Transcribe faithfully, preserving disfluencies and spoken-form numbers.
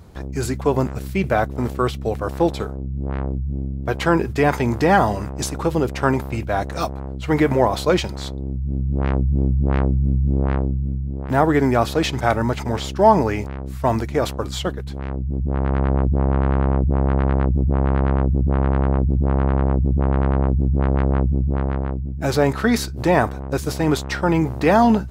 is equivalent of feedback from the first pole of our filter. By turn damping down is the equivalent of turning feedback up, so we can get more oscillations. Now we're getting the oscillation pattern much more strongly from the chaos part of the circuit. As I increase damp, that's the same as turning down